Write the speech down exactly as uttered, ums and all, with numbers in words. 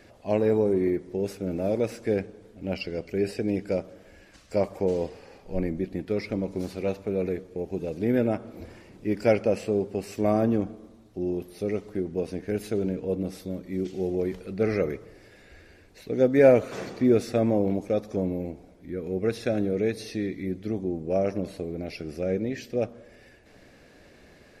Ali evo i posebne naglaske našega predsjednika kako onim bitnim točkama kojima su raspravljali poput Adlimena i Caritasovu poslanju u crkvi u Bosni i Hercegovini, odnosno i u ovoj državi. Stoga bi ja htio samo u ovom kratkom obraćanju reći i drugu važnost ovog našeg zajedništva.